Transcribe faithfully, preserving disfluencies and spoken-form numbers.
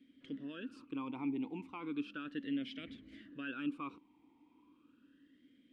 Truppholz. Genau, da haben wir eine Umfrage gestartet in der Stadt, weil einfach